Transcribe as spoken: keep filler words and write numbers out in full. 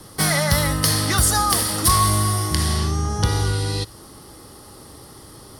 You're so cool.